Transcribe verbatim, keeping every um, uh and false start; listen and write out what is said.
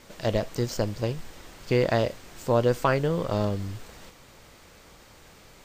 adaptive sampling. Okay, I for the final um